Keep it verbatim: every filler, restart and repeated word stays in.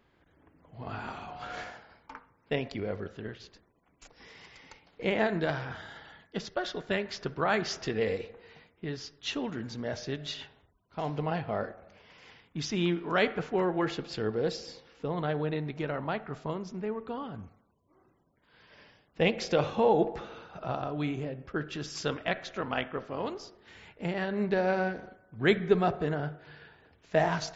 Wow. Thank you, Everthirst. And uh, a special thanks to Bryce today. His children's message calmed my heart. You see, right before worship service, Phil and I went in to get our microphones, and they were gone. Thanks to Hope, uh, we had purchased some extra microphones and uh, rigged them up in a fast